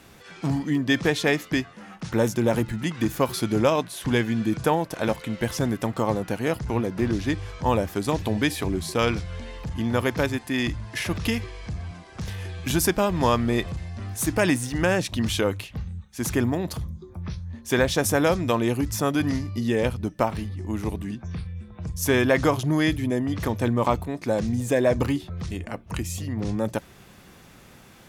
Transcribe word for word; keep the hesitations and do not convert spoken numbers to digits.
Ou une dépêche A F P. Place de la République, des forces de l'ordre soulèvent une des tentes alors qu'une personne est encore à l'intérieur pour la déloger en la faisant tomber sur le sol. Il n'aurait pas été choqué ? Je sais pas moi, mais c'est pas les images qui me choquent, c'est ce qu'elles montrent. C'est la chasse à l'homme dans les rues de Saint-Denis, hier, de Paris, aujourd'hui. C'est la gorge nouée d'une amie quand elle me raconte la mise à l'abri et apprécie mon inter...